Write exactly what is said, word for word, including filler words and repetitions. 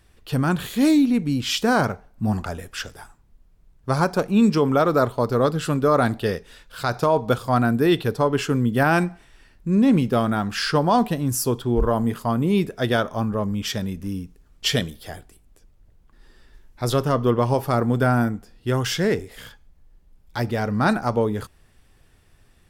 که من خیلی بیشتر منقلب شدم. و حتی این جمله رو در خاطراتشون دارن که خطاب به خواننده کتابشون میگن نمیدانم شما که این سطور را میخوانید اگر آن را میشنیدید چه میکردید. حضرت عبدالبها فرمودند یا شیخ، اگر من عبای